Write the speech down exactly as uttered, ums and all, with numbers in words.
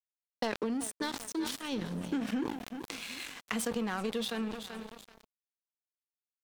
bei uns noch zum Feiern. Mhm. Also genau wie du schon